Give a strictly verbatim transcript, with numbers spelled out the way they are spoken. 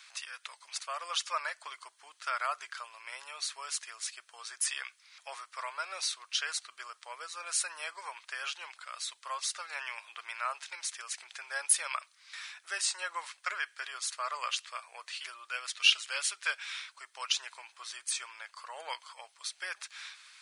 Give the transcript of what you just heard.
je tokom stvaralaštva nekoliko puta radikalno menjao svoje stilske pozicije. Ove promene su često bile povezane sa njegovom težnjom ka suprotstavljanju dominantnim stilskim tendencijama. Već njegov prvi period stvaralaštva od hiljadu devetsto šezdesete. koji počinje kompozicijom Nekrolog opus pet,